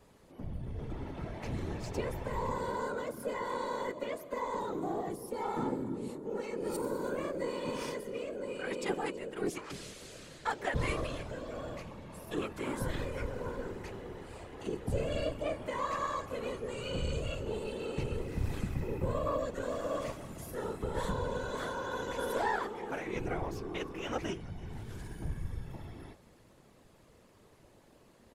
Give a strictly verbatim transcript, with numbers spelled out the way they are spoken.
Що сталося, те сталося, минуле не змінити. Прощавайте, друзі. Академії. Іди за. І тільки так віднині буду з собою. Привіт, Роуз. Підкинутий.